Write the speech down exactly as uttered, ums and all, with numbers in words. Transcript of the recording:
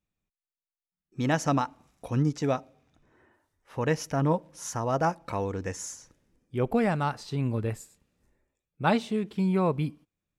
皆様こんにちは。フォレスタの澤田薫です。横山慎吾です。毎週金曜日